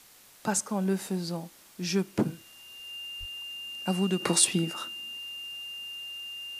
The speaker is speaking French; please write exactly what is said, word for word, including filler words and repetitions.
Parce qu'en le faisant, je peux. À vous de poursuivre.